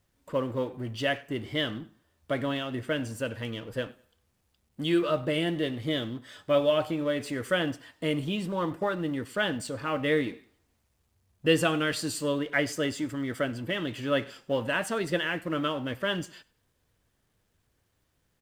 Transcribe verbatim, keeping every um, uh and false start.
quote unquote, rejected him by going out with your friends instead of hanging out with him. You abandon him by walking away to your friends, and he's more important than your friends, so how dare you? This is how a narcissist slowly isolates you from your friends and family, because you're like, well, if that's how he's going to act when I'm out with my friends,